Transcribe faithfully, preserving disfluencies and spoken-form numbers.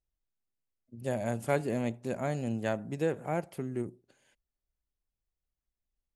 Ya yani sadece emekli aynen ya, bir de her türlü